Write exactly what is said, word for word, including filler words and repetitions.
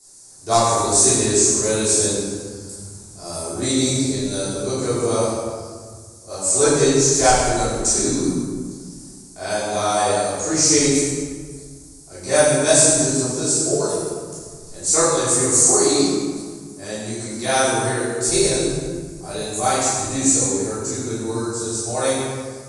Doctor Licinius read us in uh, reading in the book of uh, uh, Philippians, chapter number two, and I appreciate again the messages of this morning. And certainly, if you're free and you can gather here at ten, I'd invite you to do so. We heard two good words this morning.